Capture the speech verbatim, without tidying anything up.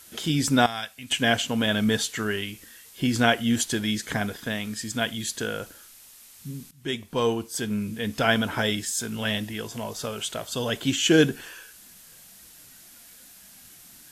he's not International Man of Mystery. He's not used to these kind of things. He's not used to big boats and, and diamond heists and land deals and all this other stuff. So, like, he should